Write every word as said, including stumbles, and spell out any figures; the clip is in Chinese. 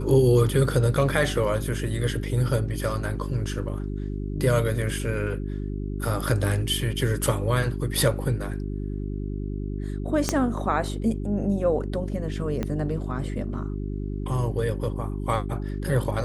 我我觉得可能刚开始玩就是一个是平衡比较难控制吧，第二个就是呃很难去就是转弯会比较困难。会像滑雪，你你你有冬天的时候也在那边滑雪吗？啊、我也会滑滑，但是滑